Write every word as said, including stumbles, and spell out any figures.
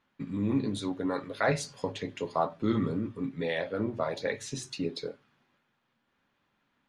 Und nun im sogenannten Reichsprotektorat Böhmen und Mähren weiter existierte.